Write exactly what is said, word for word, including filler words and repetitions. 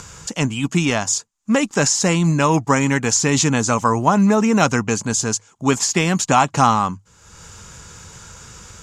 and U P S. Make the same no-brainer decision as over one million other businesses with Stamps dot com.